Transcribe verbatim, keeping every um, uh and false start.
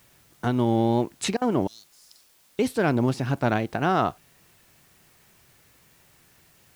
あのー違うのはレストランでもし働いたら